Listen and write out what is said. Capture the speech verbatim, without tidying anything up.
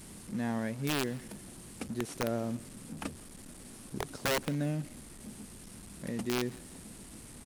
Now right here, just um, the clef in there, right there.